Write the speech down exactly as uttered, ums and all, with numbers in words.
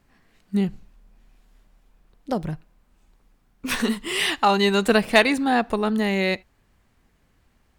Nie. Dobre. Ale nie, no teda charizma podľa mňa je